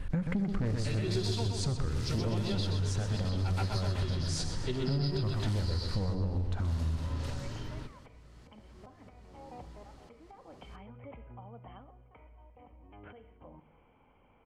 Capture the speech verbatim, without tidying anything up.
After the press suppers all sat down on the violins and talked together for a long time. And fun. Isn't that what childhood is all about? Playful.